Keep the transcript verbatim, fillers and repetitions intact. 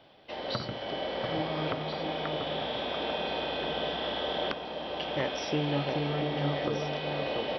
Can't see nothing right now.